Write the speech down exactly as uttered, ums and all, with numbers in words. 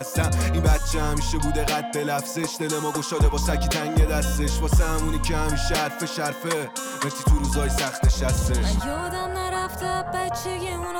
این بچه همیشه بوده قد به لفظش، دل ما گشاده با سکی تنگ دستش، واسه همونی که همیشه حرفه شرفه متی تو روزای سخت شستش. من یادم نرفته بچگی اونو